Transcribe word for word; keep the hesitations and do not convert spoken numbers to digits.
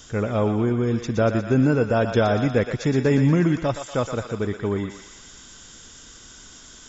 کړ او وی ویل چې دا د نه ده، دا جعلي ده، که چېرې دی مړ وي تاسو چا سره خبرې کوئ.